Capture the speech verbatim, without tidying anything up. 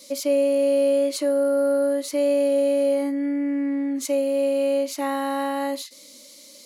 せしょせんせしゃし